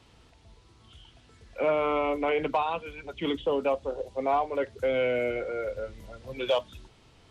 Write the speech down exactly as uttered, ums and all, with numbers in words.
Uh, nou, in de basis is het natuurlijk zo dat er voornamelijk, uh, uh, uh, dat